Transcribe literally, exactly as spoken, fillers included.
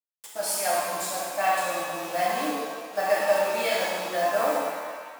especial concertats o en conveni, la categoria de cuidador